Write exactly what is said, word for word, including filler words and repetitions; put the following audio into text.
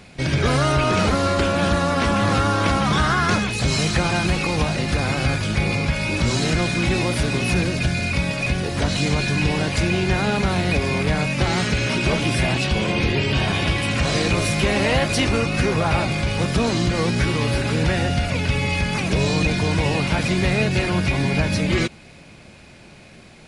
スケッチブックはほとんど黒ずくめ、黒猫も初めての友達に